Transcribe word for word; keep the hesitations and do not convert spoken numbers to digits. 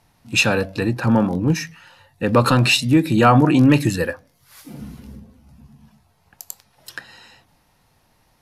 işaretleri tamam olmuş. E, bakan kişi diyor ki yağmur inmek üzere.